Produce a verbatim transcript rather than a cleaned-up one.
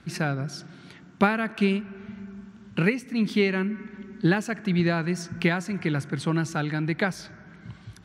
para que restringieran las actividades que hacen que las personas salgan de casa.